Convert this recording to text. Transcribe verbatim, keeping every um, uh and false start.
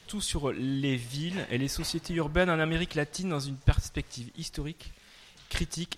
tout sur les villes et les sociétés urbaines en Amérique latine dans une perspective historique, critique